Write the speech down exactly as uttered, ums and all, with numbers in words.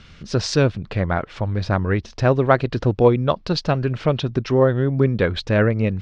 A servant came out from Miss Amory to tell the ragged little boy not to stand in front of the drawing-room window staring in.